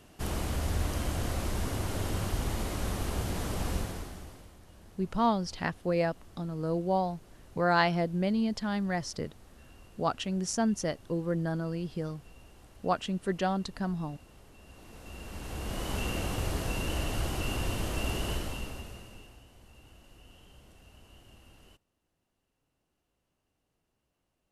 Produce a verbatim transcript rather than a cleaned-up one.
We paused halfway up on a low wall, where I had many a time rested, watching the sunset over Nunneley Hill, watching for John to come home.